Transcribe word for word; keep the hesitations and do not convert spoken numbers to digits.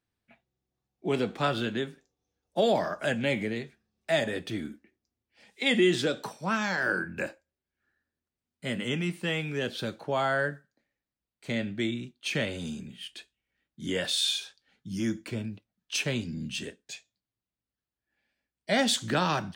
with a positive or a negative attitude. It is acquired. And anything that's acquired can be changed. Yes, you can change it. Ask God